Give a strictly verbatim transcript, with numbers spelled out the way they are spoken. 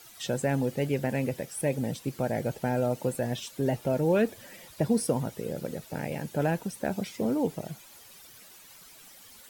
és az elmúlt egy évben rengeteg szegmens, iparágat, vállalkozást letarolt. Te huszonhat éve vagy a pályán. Találkoztál hasonlóval?